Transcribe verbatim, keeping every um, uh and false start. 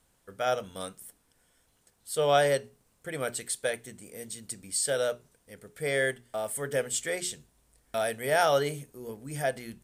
for about a month. So I had pretty much expected the engine to be set up and prepared uh, for demonstration. Uh, in reality, we had to